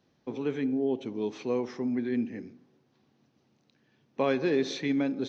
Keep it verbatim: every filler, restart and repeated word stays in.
of living water will flow from within him. By this he meant the